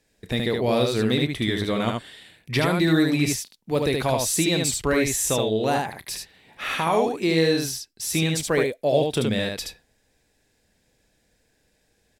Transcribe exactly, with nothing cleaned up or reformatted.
I think it was, or maybe two years ago now, John Deere released what they call See and Spray Select. How is See and Spray Ultimate